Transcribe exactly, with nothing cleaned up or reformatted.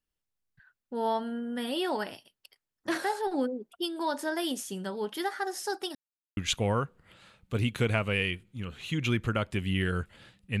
我没有诶，但是我有听过这类型的，我觉得它的设定 Huge score, but he could have a you know hugely productive year in